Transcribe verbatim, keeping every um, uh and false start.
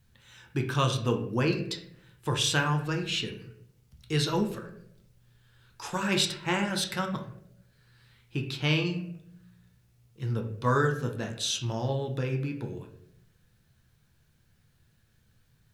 because the wait for salvation is over. Christ has come. He came in the birth of that small baby boy.